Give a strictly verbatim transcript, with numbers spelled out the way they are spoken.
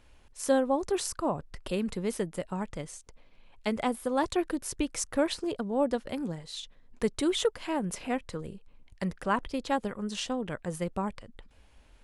Sir Walter Scott came to visit the artist, and as the latter could speak scarcely a word of English, the two shook hands heartily and clapped each other on the shoulder as they parted.